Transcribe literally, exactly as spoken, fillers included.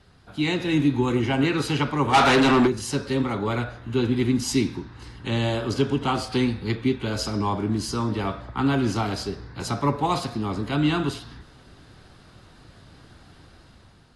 que entre em vigor em janeiro, seja aprovada ainda no mês de setembro agora de dois mil e vinte e cinco. É, os deputados têm, repito, essa nobre missão de analisar essa, essa proposta que nós encaminhamos,